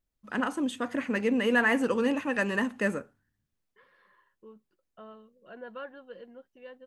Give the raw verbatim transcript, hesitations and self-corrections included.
انا اصلا مش فاكره احنا جبنا ايه، لا انا عايزه الاغنيه اللي احنا غنيناها بكذا. و... اه وانا برضو ب- ابن اختي بيقعد